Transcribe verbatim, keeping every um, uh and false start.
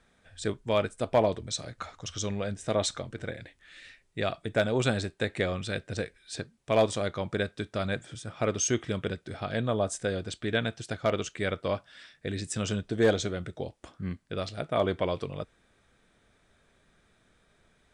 se vaadii tätä palautumisaikaa, koska se on ollut entistä raskaampi treeni. Ja mitä ne usein sitten tekee on se, että se, se palautusaika on pidetty, tai ne, se harjoitussykli on pidetty ihan ennallaan, että sitä ei ole edes pidennetty sitä harjoituskiertoa, eli sitten siinä on synnytty vielä syvempi kuoppa, mm. ja taas lähdetään alipalautuneella.